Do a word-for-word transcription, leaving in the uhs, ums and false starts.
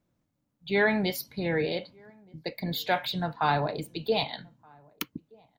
During this period, the construction of highways began.